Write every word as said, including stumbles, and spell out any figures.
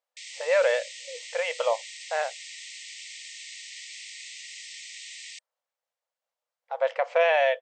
sei euro è il triplo, eh. Vabbè, il caffè